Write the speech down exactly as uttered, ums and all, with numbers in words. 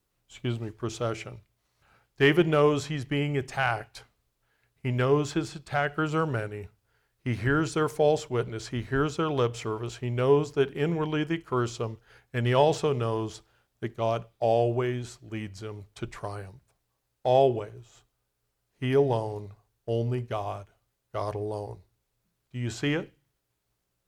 excuse me, procession. David knows he's being attacked. He knows his attackers are many. He hears their false witness. He hears their lip service. He knows that inwardly they curse him, and he also knows that God always leads him to triumph. Always. He alone, only God, God alone. Do you see it?